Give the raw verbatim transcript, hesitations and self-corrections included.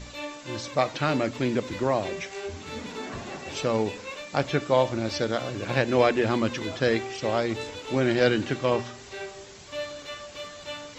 It's about time I cleaned up the garage. So I took off, and I said I, I had no idea how much it would take, so I went ahead and took off